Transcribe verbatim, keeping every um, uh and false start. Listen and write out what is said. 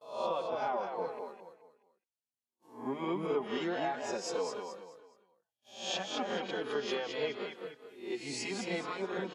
Plug power cord. Remove the rear access door. Check the printer for jammed paper. If you see the paper in the print,